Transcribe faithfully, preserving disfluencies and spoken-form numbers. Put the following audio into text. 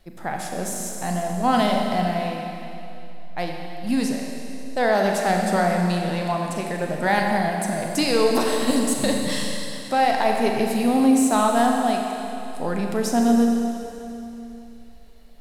precious and I want it and I I use it. There are other times where I immediately want to take her to the grandparents, and I do, but, but I could, if you only saw them like forty percent of the